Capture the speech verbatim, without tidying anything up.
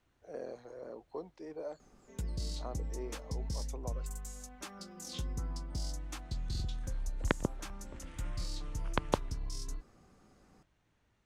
آه وكنت ايه بقى اعمل ايه، اقوم اطلع بس